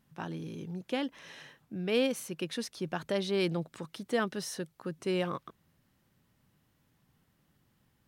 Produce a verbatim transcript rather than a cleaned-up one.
parlait Mickaël, mais c'est quelque chose qui est partagé. Et donc, pour quitter un peu ce côté... Hein,